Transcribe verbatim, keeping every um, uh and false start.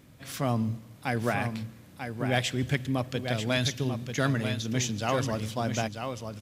from Iraq. From Iraq. We actually we picked them up at uh, Landstuhl, Germany. The missions hours allowed to fly back.